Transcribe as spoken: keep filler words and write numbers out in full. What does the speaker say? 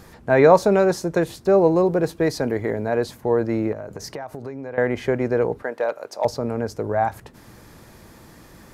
Now you also notice that there's still a little bit of space under here, and that is for the, uh, the scaffolding that I already showed you that it will print out. It's also known as the raft.